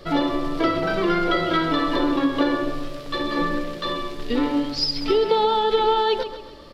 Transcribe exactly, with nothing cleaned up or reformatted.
Üsküdar